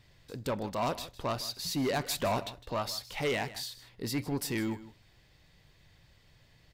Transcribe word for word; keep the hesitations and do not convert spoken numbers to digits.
double dot plus cx dot plus kx is equal to